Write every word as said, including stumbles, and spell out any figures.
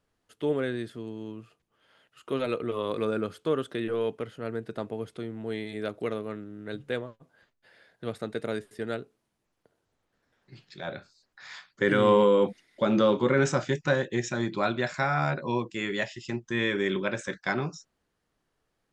costumbres y sus sus cosas. Lo lo lo de los toros, que yo personalmente tampoco estoy muy de acuerdo con el tema, es bastante tradicional. Claro. Y Pero cuando ocurren esas fiestas, ¿es habitual viajar o que viaje gente de lugares cercanos?